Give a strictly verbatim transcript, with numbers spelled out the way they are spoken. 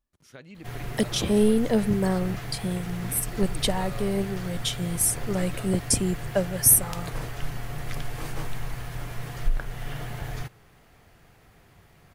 A chain of mountains with jagged ridges like the teeth of a saw.